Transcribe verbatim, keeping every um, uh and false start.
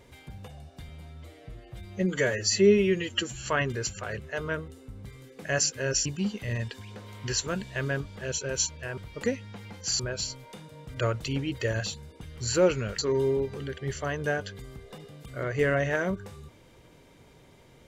And guys, here you need to find this file M M S S D B and this one M M S S M, okay, M S dot D B dash Zerner. So let me find that. Uh, here I have.